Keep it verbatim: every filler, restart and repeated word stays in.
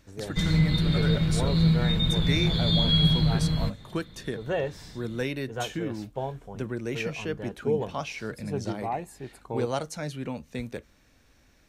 Thanks for tuning in to another episode. Today I want to focus on a quick tip related to the relationship between posture and anxiety. We, a lot of times we don't think that